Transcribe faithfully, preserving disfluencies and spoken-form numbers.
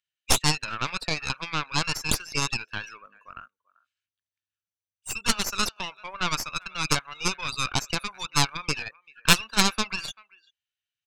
بیشتری دارن، اما تریدرها معمولا استرس زیادی رو تجربه میکنن. سود حاصل از پامپ‌ها و نوسانات ناگهانی بازار از کف هولدرها میره. از اون طرف هم